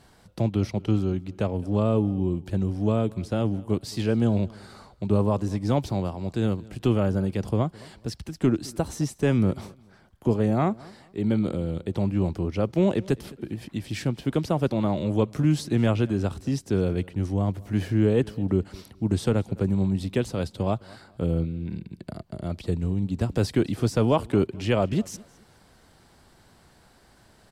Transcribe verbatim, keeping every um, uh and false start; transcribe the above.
tant de chanteuses guitare-voix ou piano-voix, comme ça. Ou, si jamais on, on doit avoir des exemples, ça, on va remonter plutôt vers les années quatre-vingts. Parce que peut-être que le star system coréen, et même euh, étendu un peu au Japon, et peut-être est fichu un petit peu comme ça. En fait, on, a, on voit plus émerger des artistes avec une voix un peu plus fluette, où le, où le seul accompagnement musical, ça restera euh, un piano, une guitare. Parce qu'il faut savoir que J-Rabbit,